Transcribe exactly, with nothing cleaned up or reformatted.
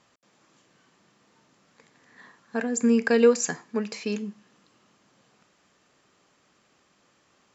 разные колеса мультфильм